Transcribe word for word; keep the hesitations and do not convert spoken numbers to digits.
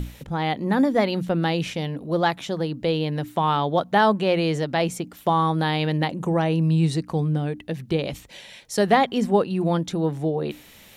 player, none of that information will actually be in the file. What they'll get is a basic file name and that grey musical note of death. So that is what you want to avoid.